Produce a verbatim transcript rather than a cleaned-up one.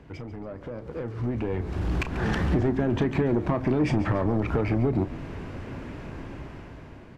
or something like that, but every day. You think that'd take care of the population problem? Of course it wouldn't.